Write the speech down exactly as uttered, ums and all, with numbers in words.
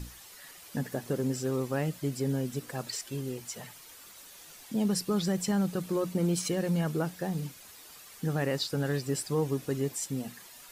над которыми завывает ледяной декабрьский ветер. Небо сплошь затянуто плотными серыми облаками. Говорят, что на Рождество выпадет снег.